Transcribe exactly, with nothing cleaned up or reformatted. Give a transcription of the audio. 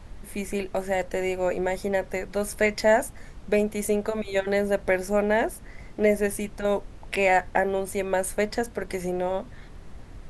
Difícil, o sea, te digo, imagínate, dos fechas, veinticinco millones de personas, necesito que a- anuncie más fechas porque si no...